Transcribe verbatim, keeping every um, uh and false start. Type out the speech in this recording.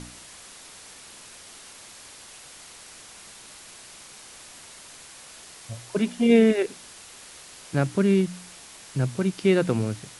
ナポリ系、ナポリ、ナポリ系だと思うんですよ。